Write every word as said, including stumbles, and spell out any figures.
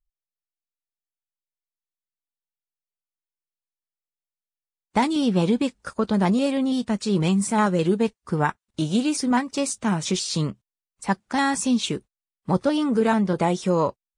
ダニー・ウェルベックことダニエル・ニータチー・メンサー・ウェルベックは、イギリス・マンチェスター出身。サッカー選手。元イングランド代表。